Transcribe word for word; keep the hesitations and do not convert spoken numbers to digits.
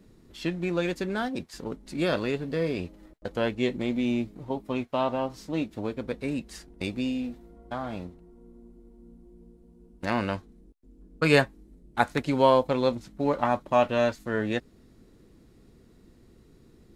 should be later tonight. Or, yeah, later today. After I get maybe, hopefully, five hours of sleep to wake up at eight. Maybe nine. I don't know. But yeah, I thank you all for the love and support. I apologize for yesterday.